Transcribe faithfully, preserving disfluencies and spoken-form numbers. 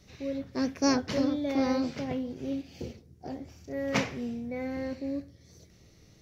كل شيء أحصيناه